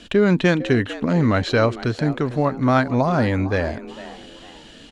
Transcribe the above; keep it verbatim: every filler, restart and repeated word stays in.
Too intent to explain myself to think of what might lie in that.